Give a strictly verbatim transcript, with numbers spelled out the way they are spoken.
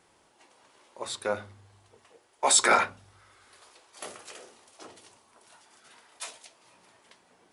Oscar. Oscar!